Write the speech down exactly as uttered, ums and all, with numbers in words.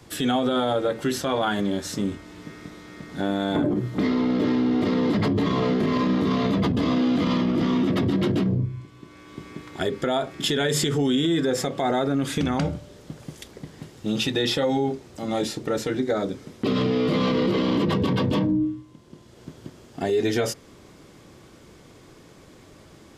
Final da, da Crystalline, assim. Uh... Aí pra tirar esse ruído, essa parada no final, a gente deixa o, o noise suppressor ligado. Aí ele já...